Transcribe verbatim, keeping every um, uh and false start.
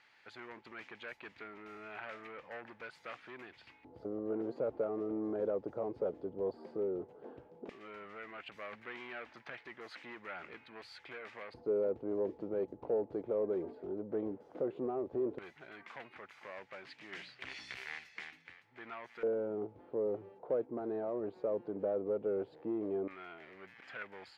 So we want to make a jacket and have all the best stuff in it. So when we sat down and made out the concept, it was uh, uh, very much about bringing out the technical ski brand. It was clear for us that we want to make quality clothing, so bring functionality into it and comfort for alpine skiers. Been out there uh, for quite many hours out in bad weather skiing and uh, with terrible